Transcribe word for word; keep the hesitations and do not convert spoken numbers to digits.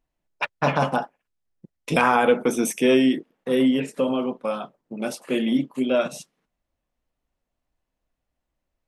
Claro, pues es que hay, hay estómago para unas películas.